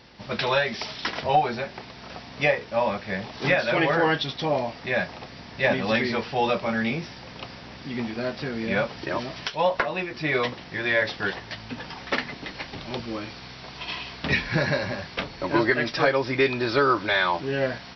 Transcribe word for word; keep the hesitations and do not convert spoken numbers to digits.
But the legs, oh, is it? Yeah, oh, okay. Yeah, that twenty-four work. inches tall. Yeah. Yeah, the legs will fold up underneath. You can do that too, yeah. Yep. Yep. Yep. Well, I'll leave it to you. You're the expert. Oh boy. We'll give him titles he didn't deserve now. Yeah.